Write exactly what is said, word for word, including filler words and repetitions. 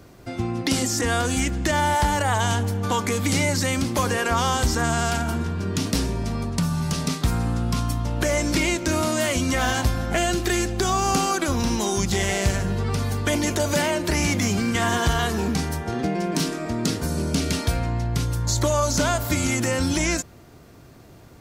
Disse a guitarra, oh che virgem poderosa, bendito ella entre toda mulher, bendito ventre digna, sposa fidelíssima.